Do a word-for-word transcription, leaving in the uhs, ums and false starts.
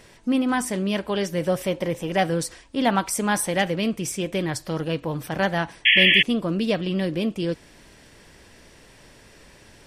Mínimas el miércoles de doce a trece grados y la máxima será de veintisiete en Astorga y Ponferrada, veinticinco en Villablino y veintiocho